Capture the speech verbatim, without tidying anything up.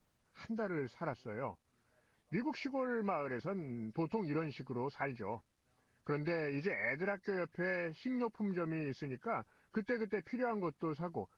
한 달을 살았어요. 미국 시골 마을에선 보통 이런 식으로 살죠. 그런데 이제 애들 학교 옆에 식료품점이 있으니까 그때그때 필요한 것도 사고